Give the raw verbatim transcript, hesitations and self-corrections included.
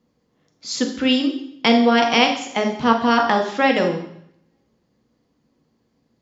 Supreme N Y X and Papa Alfredo